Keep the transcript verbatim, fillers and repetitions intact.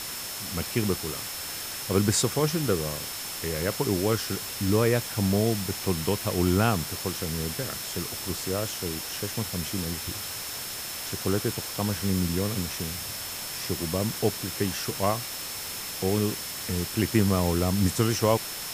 מכיר בכולם. אבל בסופו של דבר, היה פה אירוע שלא היה כמו בתולדות העולם, ככל שאני יודע, של אוכלוסייה של שש מאות וחמישים אלף איש, שקולטת תוך כמה שנים מיליון אנשים, שרובם או פליטי שואה, או פליטים מהעולם, ניצולי שואה.